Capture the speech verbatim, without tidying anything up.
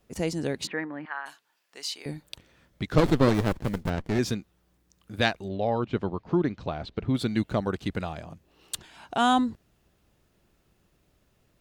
expectations are extremely high this year. Because of all you have coming back, it isn't that large of a recruiting class, but who's a newcomer to keep an eye on? Um,